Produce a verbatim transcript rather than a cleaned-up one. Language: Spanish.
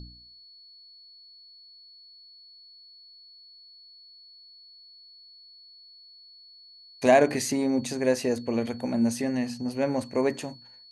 Claro que sí, muchas gracias por las recomendaciones. Nos vemos, provecho.